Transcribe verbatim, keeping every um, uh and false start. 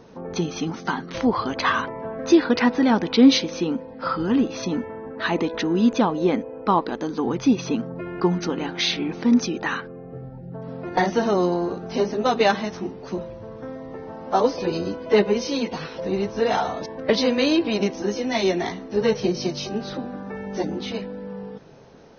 进行反复核查，既核查资料的真实性、合理性，还得逐一校验报表的逻辑性，工作量十分巨大。那时候财政报表很痛苦，报税得背起一大堆的资料，而且每一笔的资金来源呢都得填写清楚正确。